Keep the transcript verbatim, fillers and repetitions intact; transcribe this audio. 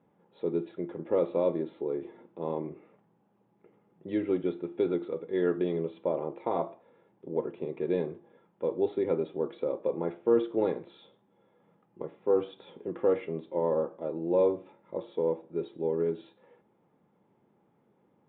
so that it can compress, obviously. Um, usually just the physics of air being in a spot on top, the water can't get in, but we'll see how this works out. But my first glance, my first impressions are, I love how soft this lure is.